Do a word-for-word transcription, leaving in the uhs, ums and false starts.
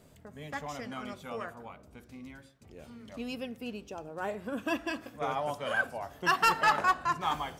Me and Sean have known each other for what, fifteen years? Yeah. Mm. You even feed each other, right? Well, I won't go that far. It's not my